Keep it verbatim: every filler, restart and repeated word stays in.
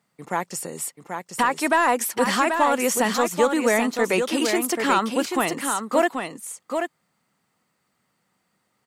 Practices. Practices. Pack your bags with high-quality essentials you'll be wearing for vacations to come with Quince. Go to Quince. Go to